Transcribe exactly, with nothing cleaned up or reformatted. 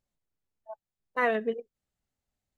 ได้ไหมพี่